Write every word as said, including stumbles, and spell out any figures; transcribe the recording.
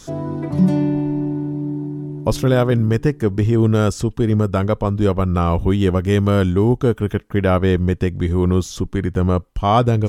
ඔස්ට්‍රේලියාවෙන් මෙතෙක් බිහිවුණ සුපිරිම දඟපන්දු යවන්නා හුයි වගේම ලෝක ක්‍රිකට් ක්‍රීඩාවේ මෙතෙක් බිහිවුණු සුපිරිතම පාදඟ